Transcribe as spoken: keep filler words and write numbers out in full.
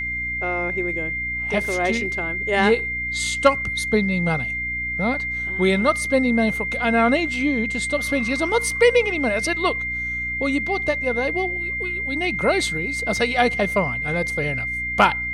Oh, here we go. Declaration to, time. Yeah. yeah. Stop spending money, right? Uh, we are not spending money for... And I need you to stop spending. She goes, I'm not spending any money. I said, look, well, you bought that the other day. Well, we, we, we need groceries. I say, yeah, okay, fine. Oh, that's fair enough. But